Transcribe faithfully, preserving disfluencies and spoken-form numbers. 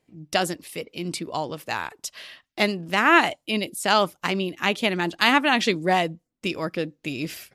doesn't fit into all of that. And that in itself, I mean, I can't imagine. I haven't actually read The Orchid Thief.